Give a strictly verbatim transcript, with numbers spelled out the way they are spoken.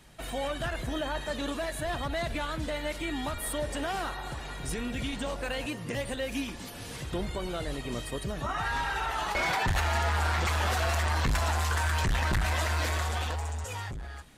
Folder full है तजुर्बे से, हमें ज्ञान देने की मत सोचना। जिंदगी जो करेगी देख लेगी, तुम पंगा लेने की मत सोचना।